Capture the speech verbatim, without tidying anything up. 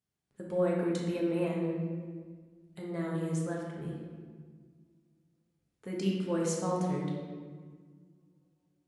The boy grew to be a man, and now he has left me. The deep voice faltered.